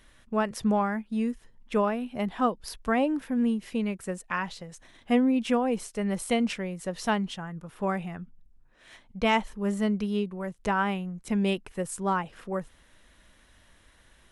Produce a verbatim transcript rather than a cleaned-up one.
Once more, youth, joy, and hope sprang from the phoenix's ashes and rejoiced in the centuries of sunshine before him. Death was indeed worth dying to make this life worth